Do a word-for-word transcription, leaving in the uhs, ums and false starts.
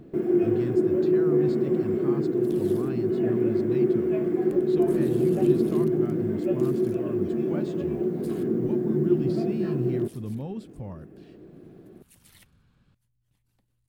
against the terroristic and hostile alliance known as NATO. So as you just talked about in response to Garland's question, what we're really seeing here for the most part